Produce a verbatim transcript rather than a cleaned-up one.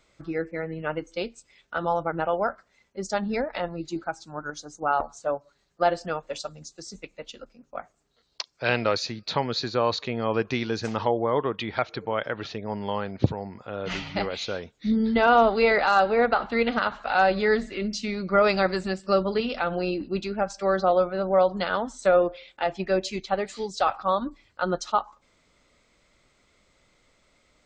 gear here in the United States. Um, all of our metal work is done here, and we do custom orders as well. So let us know if there's something specific that you're looking for. And I see Thomas is asking, are there dealers in the whole world, or do you have to buy everything online from uh, the U S A? No, we're uh, we're about three and a half uh, years into growing our business globally. Um, we, we do have stores all over the world now. So uh, if you go to tether tools dot com, on the top